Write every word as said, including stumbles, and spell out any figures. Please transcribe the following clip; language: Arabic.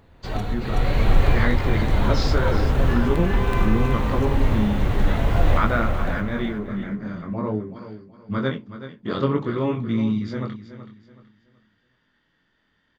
كمبيوتر في حاجات كتير جدا، بس كلهم كلهم يعتبروا ما عدا عماري والعماره ومدني، يعتبروا كلهم زي ما